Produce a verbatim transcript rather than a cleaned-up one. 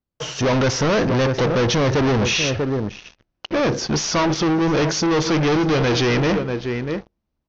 yongasını laptoplar için üretebilirmiş. Evet, biz Samsung'un Exynos'a geri döneceğini